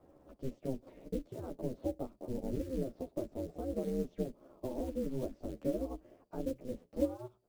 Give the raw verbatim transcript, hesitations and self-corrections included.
Question. Et qui raconte son parcours en mille neuf cent soixante-cinq dans l'émission Rendez-vous à cinq heures avec l'espoir